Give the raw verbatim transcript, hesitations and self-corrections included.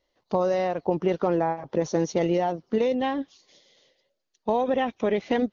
poder cumplir con la presencialidad plena. Obras, por ejemplo,